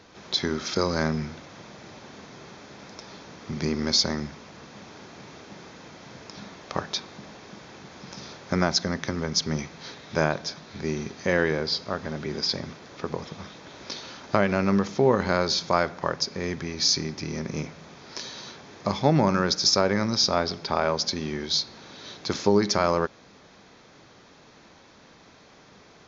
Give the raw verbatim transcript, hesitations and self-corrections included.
to fill in the missing part. And that's going to convince me that the areas are going to be the same for both of them. Alright, now number four has five parts, A, B, C, D, and E. A homeowner is deciding on the size of tiles to use to fully tile a